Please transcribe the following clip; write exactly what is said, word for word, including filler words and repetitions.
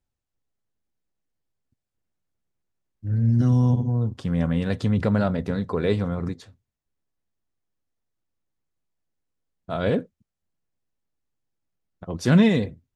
No, que mi- a mí la química me la metió en el colegio, mejor dicho. A ver, opciones.